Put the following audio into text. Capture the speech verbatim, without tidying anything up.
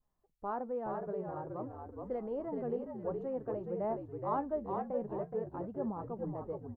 பார்வையாளர்களின் ஆர்வம் சில நேரங்களில் ஒற்றையர்களை விட ஆண்கள் இரட்டையர்களுக்கு அதிகமாக உள்ளது.